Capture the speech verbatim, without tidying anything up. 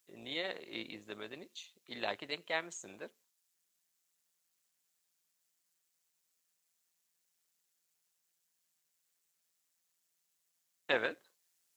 Niye e, izlemedin hiç? İlla ki denk gelmişsindir. Evet.